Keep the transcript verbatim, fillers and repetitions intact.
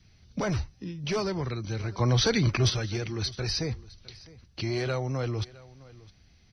Bueno, yo debo de reconocer, incluso ayer lo expresé, que era uno de los